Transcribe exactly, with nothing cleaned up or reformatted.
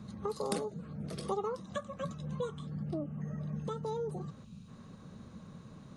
Okay. There you go.